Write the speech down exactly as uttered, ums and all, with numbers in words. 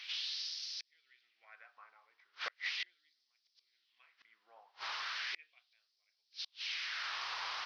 Here are the reasons why that might not be true. Here are the reasons my conclusion might be wrong if I found what I hope to find.